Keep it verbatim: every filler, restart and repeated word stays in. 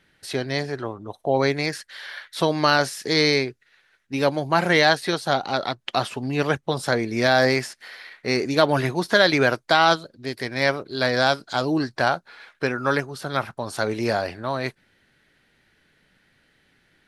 de los, los jóvenes son más, eh, digamos, más reacios a, a- a asumir responsabilidades. Eh, digamos, les gusta la libertad de tener la edad adulta, pero no les gustan las responsabilidades, ¿no? Es